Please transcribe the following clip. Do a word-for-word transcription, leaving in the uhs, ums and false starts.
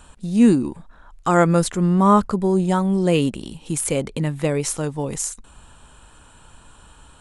"You are a most remarkable young lady," he said in a very slow voice.